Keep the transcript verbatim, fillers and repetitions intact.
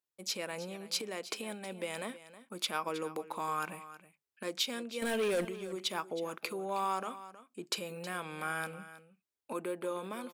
cito anyim ci latine bene ocako lubo kore. Lacen gin aryo ducu gucako wot ki woro iteng nam man. Ododo man